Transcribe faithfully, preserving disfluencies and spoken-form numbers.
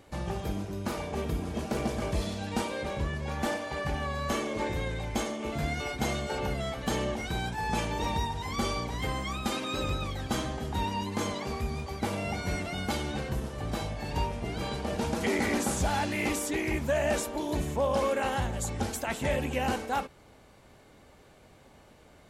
Τις αλυσίδες που φοράς στα χέρια τα